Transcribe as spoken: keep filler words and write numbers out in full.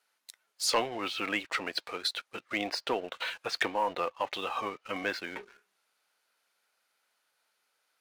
Song was relieved from his post, but reinstalled as commander after the Ho-Umezu.